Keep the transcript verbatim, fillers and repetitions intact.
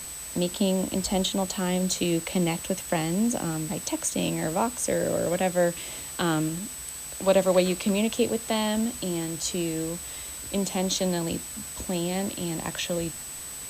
making intentional time to connect with friends um, by texting or Voxer or whatever, um, whatever way you communicate with them, and to intentionally plan and actually